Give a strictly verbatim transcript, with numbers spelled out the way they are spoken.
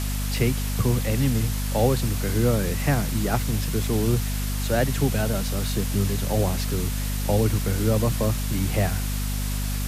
take på anime. Og som du kan høre her i aftenens episode, så er de to værter altså også blevet lidt overrasket. Og du kan høre hvorfor lige her.